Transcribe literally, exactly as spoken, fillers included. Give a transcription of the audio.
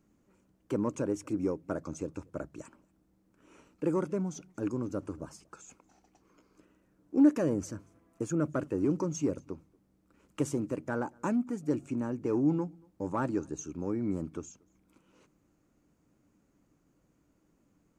que Mozart escribió para conciertos para piano. Recordemos algunos datos básicos. Una cadenza es una parte de un concierto que se intercala antes del final de uno o varios de sus movimientos